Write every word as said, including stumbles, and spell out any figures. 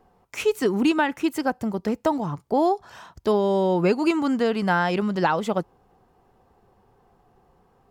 퀴즈, 우리말 퀴즈 같은 것도 했던 것 같고, 또 외국인 분들이나 이런 분들 나오셔가지고